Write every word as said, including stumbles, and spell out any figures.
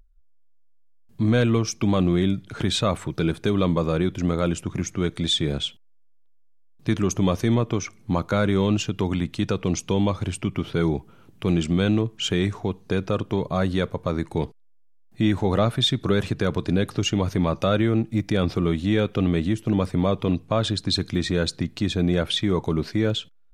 Μέλος του Μανουήλ Χρυσάφου, τελευταίου λαμπαδαρίου της Μεγάλης του Χριστού Εκκλησίας. Τίτλος του μαθήματος «Μακάριον σε το γλυκύτατον στόμα Χριστού του Θεού», τονισμένο σε ήχο τέταρτο Άγια Παπαδικό. Η ηχογράφηση προέρχεται από την έκδοση Μαθηματάριων ή τη Ανθολογία των Μεγίστων Μαθημάτων πάσης της Εκκλησιαστικής Ενιαυσίου Ακολουθίας,